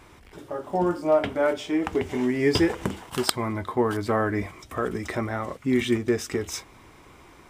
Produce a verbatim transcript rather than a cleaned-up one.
If our cord's not in bad shape, we can reuse it. This one, the cord has already partly come out. Usually this gets